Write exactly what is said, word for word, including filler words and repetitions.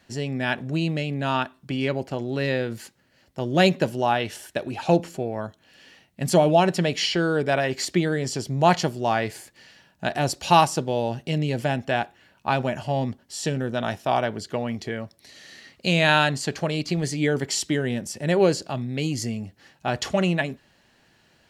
that we may not be able to live the length of life that we hope for. And so I wanted to make sure that I experienced as much of life uh, as possible in the event that I went home sooner than I thought I was going to. And so twenty eighteen was a year of experience, and it was amazing. Uh, twenty nineteen